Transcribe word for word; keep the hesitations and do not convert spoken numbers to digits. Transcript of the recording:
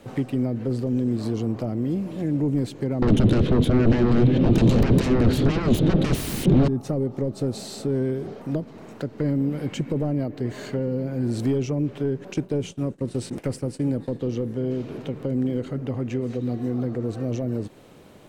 Opieki nad bezdomnymi zwierzętami. Głównie wspieramy tutaj funkcjonowanie kompetencyjnych stron. Cały proces, no, tak powiem, czipowania tych zwierząt, czy też no, proces kastracyjny po to, żeby, tak powiem, nie dochodziło do nadmiernego rozmnażania.